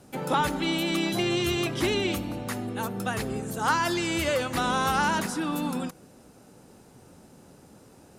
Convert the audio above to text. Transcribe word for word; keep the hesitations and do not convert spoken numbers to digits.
Kwa miliki na banizalie matu